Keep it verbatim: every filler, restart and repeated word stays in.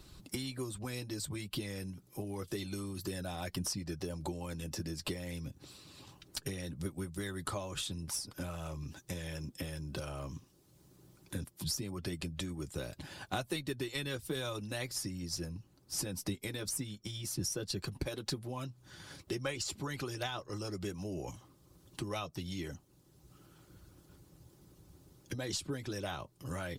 Eagles win this weekend, or if they lose, then I can see that them going into this game and with very cautious um, and and um, and seeing what they can do with that. I think that the N F L next season, since the N F C East is such a competitive one, they may sprinkle it out a little bit more throughout the year. They may sprinkle it out, right?